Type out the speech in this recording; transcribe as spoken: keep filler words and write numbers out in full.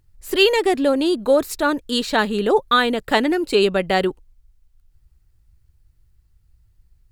శ్రీనగర్లోని గోర్స్టాన్ ఇ షాహీలో ఆయన ఖననం చేయబడ్డారు.